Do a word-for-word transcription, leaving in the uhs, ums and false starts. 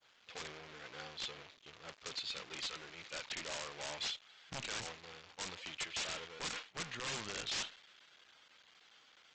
twenty-one right now, so you know, that puts us at least underneath that two dollar loss okay. on the on the future side of it. What, what drove this?